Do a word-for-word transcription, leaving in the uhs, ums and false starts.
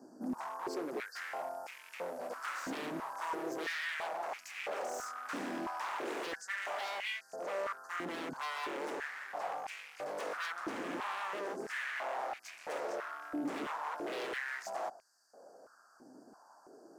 universe.